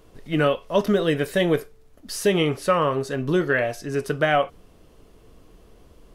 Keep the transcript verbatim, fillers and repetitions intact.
You know, ultimately the thing with singing songs and bluegrass is it's about